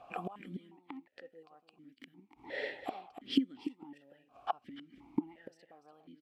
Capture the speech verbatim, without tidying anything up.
quietly and actively working with them. And he left finally, huffing, when I asked if I really needed